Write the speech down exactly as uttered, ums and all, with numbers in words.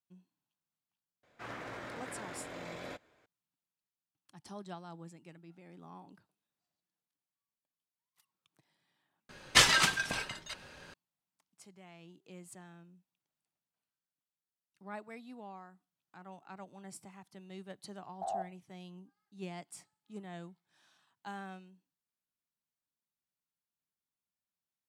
Let's all stand. I told y'all I wasn't going to be very long. Today is um, right where you are. I don't. I don't want us to have to move up to the altar or anything yet. You know, um,